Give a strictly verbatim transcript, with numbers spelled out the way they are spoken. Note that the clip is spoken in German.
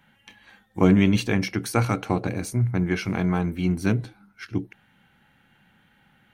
Wollen wir nicht ein Stück Sachertorte essen, wenn wir schon einmal in Wien sind? schlug